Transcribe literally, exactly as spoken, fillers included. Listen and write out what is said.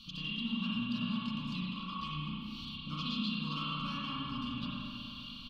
Este último para internet que por cierto no tengo. No sé si se podrá comprar en alguna tienda.